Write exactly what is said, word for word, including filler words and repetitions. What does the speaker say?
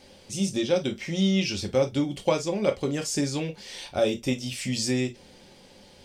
existe déjà depuis, je sais pas, deux ou trois ans. La première saison a été diffusée